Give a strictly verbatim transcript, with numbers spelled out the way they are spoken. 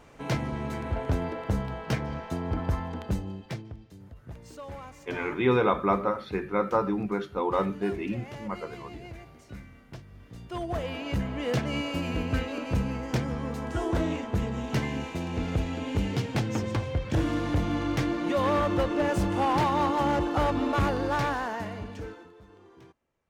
En el Río de la Plata se trata de un restaurante de ínfima categoría.